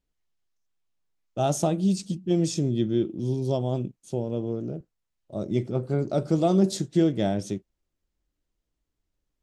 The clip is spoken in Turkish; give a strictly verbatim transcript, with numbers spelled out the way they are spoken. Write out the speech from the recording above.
Ben sanki hiç gitmemişim gibi uzun zaman sonra böyle. A- ak- Akıldan da çıkıyor gerçek.